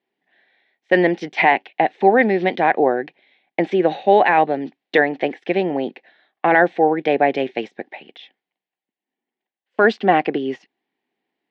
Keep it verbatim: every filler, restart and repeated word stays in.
Send them to tech at forward movement dot org and see the whole album during Thanksgiving week on our Forward Day by Day Facebook page. First Maccabees